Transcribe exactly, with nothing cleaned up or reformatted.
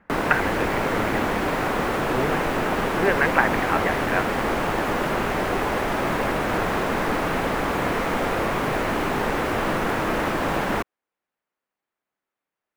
เรื่องนั้นกลายเป็นข่าวใหญ่ครับ